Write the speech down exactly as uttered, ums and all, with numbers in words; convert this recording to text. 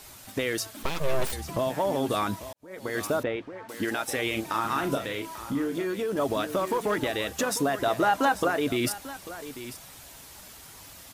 There's... Oh, hold on. Where's the bait? You're not saying I'm the bait. You, you, you know what? Forget it. Just let the blah blah bloody beast.